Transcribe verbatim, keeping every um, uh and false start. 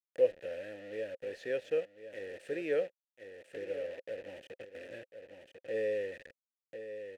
Costa, ¿eh? Un día precioso, eh, frío, eh, pero hermoso también, ¿eh? Hermoso. Eh, eh,